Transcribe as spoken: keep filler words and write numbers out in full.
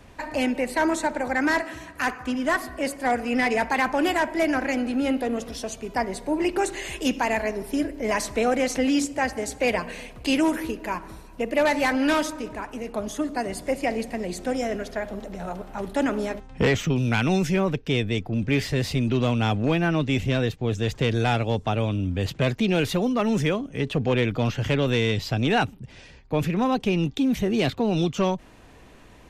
Empezamos a programar actividad extraordinaria para poner a pleno rendimiento en nuestros hospitales públicos y para reducir las peores listas de espera quirúrgica, de prueba diagnóstica y de consulta de especialista en la historia de nuestra autonomía. Es un anuncio que, de cumplirse, sin duda una buena noticia después de este largo parón vespertino. El segundo anuncio, hecho por el consejero de Sanidad, confirmaba que en quince días, como mucho,